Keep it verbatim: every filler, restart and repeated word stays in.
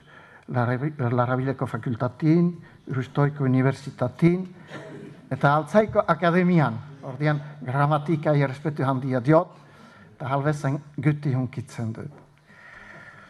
Larrabileko fakultatin, Urustoiko universitatin, eta Altzaiko akademian, ordean gramatika errespetu handia diot, eta halbezen guti hunkitzen dut.